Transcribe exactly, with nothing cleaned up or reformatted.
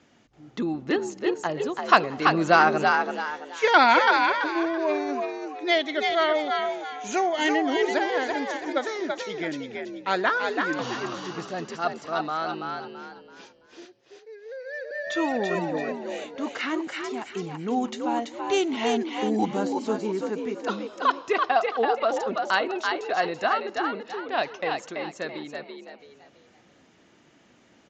Du wirst ihn also fangen, den Husaren. Ja, nur, gnädige Frau, so einen Husaren zu überwältigen. Allein. Du bist ein tapferer Mann. Tonio, du kannst ja im Notfall den Herrn Oberst zur Hilfe bitten. Der Herr Oberst und einen Schritt für eine Dame tun, da kennst du ihn, Zerbine.